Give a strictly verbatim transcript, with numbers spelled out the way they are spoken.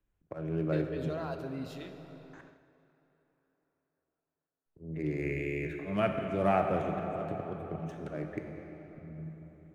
È peggiorato, dici? Quindi secondo me è peggiorata sotto il fatto che non ci andrai più.